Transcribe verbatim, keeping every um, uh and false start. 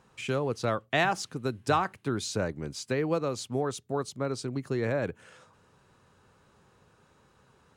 show. It's our Ask the Doctor segment. Stay with us. More Sports Medicine Weekly ahead.